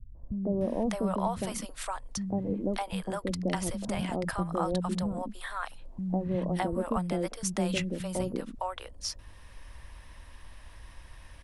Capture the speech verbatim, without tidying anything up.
They were all, they were all facing front, and it looked, and it looked as if they had come out of the wall behind, and were on the little stage facing the audience.